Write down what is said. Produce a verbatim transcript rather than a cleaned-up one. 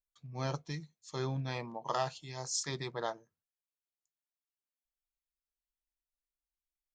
Su muerte fue una hemorragia cerebral.